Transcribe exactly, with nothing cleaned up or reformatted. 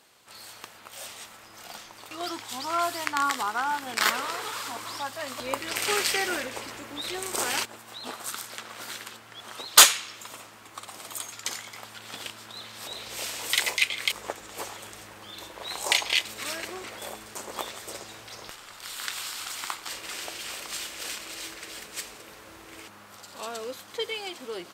이거도 걸어야 되나 말아야 되나? 어떡하죠? 얘를 폴대로 이렇게 조금 씌울까요? 아, 여기 스트링이 들어있어.